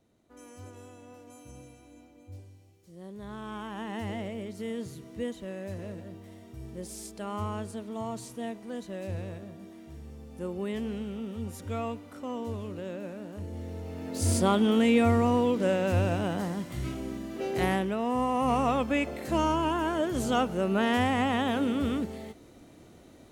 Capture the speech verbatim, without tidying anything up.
The night is bitter, the stars have lost their glitter, the winds grow colder, suddenly you're older, and all because of the man